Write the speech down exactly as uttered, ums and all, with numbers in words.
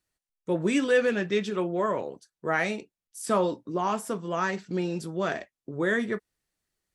But we live in a digital world, right? So loss of life means what? Where you're